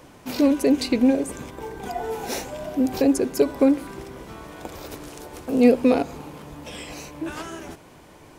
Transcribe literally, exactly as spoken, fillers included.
für uns entschieden hast. Und für unsere Zukunft. Ja,